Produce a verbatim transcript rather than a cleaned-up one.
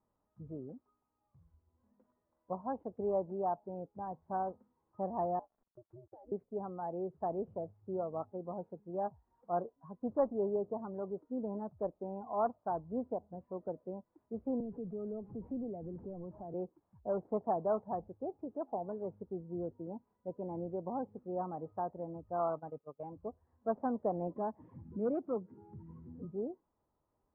जी। बहुत शुक्रिया जी, आपने इतना अच्छा सराहाया, इतनी तारीफ़ की हमारे सारे शेफ़्स की और वाक़ई बहुत शुक्रिया और हकीकत यही है कि हम लोग इतनी मेहनत करते हैं और सादगी से अपना शो करते हैं, इसीलिए कि जो लोग किसी भी लेवल के हैं वो सारे अ, उससे फ़ायदा उठा चुके हैं। ठीक है, फॉर्मल रेसिपीज़ भी होती हैं, लेकिन एनीवे बहुत शुक्रिया हमारे साथ रहने का और हमारे प्रोग्राम को पसंद करने का। मेरे प्रो जी?